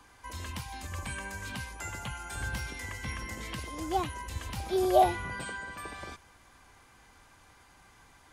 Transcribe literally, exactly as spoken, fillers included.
Iya. Iya.